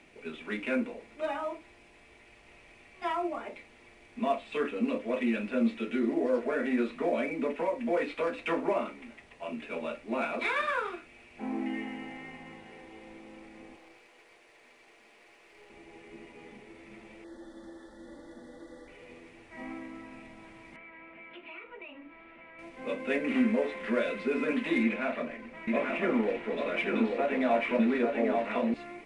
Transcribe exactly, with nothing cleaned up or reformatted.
is rekindled. Well, now what? Not certain of what he intends to do or where he is going, the frog boy starts to run, until at last... Ah! It's happening. The thing he most dreads is indeed happening. A funeral procession is setting out from Leopold's house.